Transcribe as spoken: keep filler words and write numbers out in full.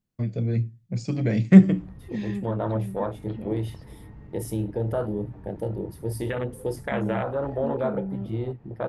Eu também, mas tudo bem. Eu vou te mandar umas fotos depois. E assim, encantador, encantador. Se você já não fosse casado, era um bom lugar para pedir um